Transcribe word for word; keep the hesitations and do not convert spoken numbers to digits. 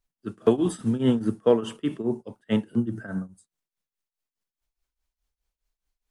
The Poles, meaning the Polish people, obtained independence.